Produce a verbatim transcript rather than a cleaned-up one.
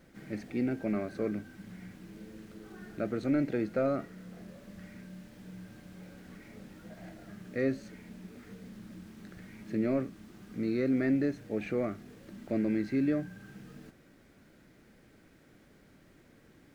esquina con Abasolo. La persona entrevistada es señor Miguel Méndez Ochoa, con domicilio